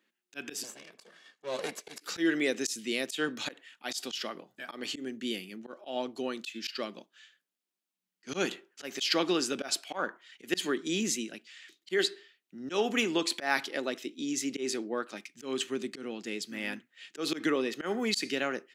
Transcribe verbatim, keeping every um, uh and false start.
that this is the answer. Well, it's it's clear to me that this is the answer, but I still struggle. Yeah. I'm a human being, and we're all going to struggle. Good. Like, the struggle is the best part. If this were easy, like, here's, nobody looks back at, like, the easy days at work like, those were the good old days, man. Those are the good old days. Remember when we used to get out at